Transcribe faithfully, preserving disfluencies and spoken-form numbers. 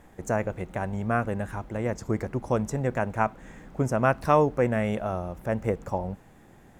เสียใจกับเหตุการณ์นี้มากเลยนะครับและอยากจะคุยกับทุกคนเช่นเดียวกันครับคุณสามารถเข้าไปในแฟนเพจของ